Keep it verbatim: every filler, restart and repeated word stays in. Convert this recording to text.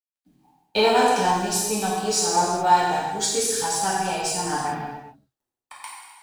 Erabat klandestinoki zabaldu da eta guztiz jazarria izan arren.